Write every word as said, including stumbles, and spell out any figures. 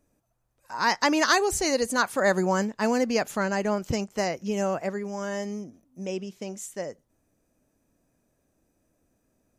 I, I mean, I will say that it's not for everyone. I want to be upfront. I don't think that, you know, everyone maybe thinks that